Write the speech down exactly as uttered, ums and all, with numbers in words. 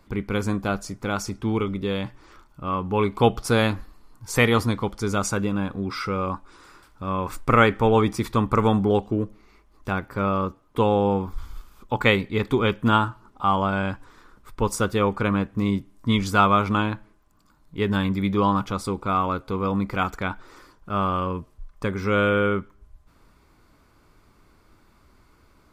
pri prezentácii trasy Tour, kde boli kopce, seriózne kopce zasadené už v prvej polovici v tom prvom bloku, tak to OK, je tu Etna, ale v podstate okrem Etny nič závažné, jedna individuálna časovka, ale to veľmi krátka. Uh, takže